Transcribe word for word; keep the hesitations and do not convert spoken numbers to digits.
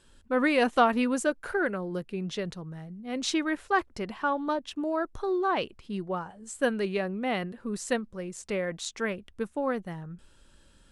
Maria thought he was a colonel-looking gentleman, and she reflected how much more polite he was than the young men who simply stared straight before them.